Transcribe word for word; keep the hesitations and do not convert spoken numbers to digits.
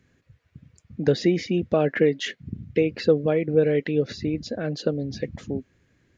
The C C partridge takes a wide variety of seeds and some insect food.